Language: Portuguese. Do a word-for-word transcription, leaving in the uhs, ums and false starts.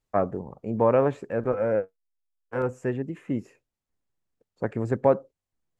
Ado. Embora ela, ela, ela seja difícil. Só que você pode.